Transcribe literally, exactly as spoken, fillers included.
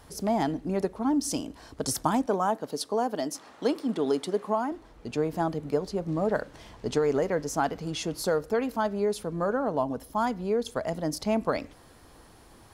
this man near the crime scene. But despite the lack of physical evidence linking Dooley to the crime, the jury found him guilty of murder. The jury later decided he should serve thirty-five years for murder along with five years for evidence tampering.